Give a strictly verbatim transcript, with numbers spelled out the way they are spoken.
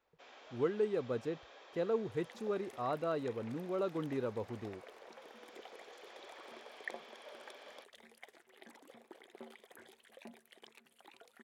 ಒಳ್ಳೆಯ ಬಜೆಟ್ ಕೆಲವು ಹೆಚ್ಚುವರಿ ಆದಾಯವನ್ನು ಒಳಗೊಂಡಿರಬಹುದು.